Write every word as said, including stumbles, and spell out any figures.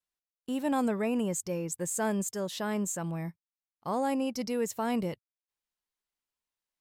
Even on the rainiest days, the sun still shines somewhere. All I need to do is find it.